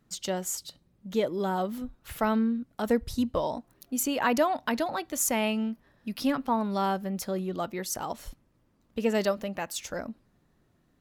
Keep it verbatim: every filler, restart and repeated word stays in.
just get love from other people. You see, I don't I don't like the saying, you can't fall in love until you love yourself, because I don't think that's true.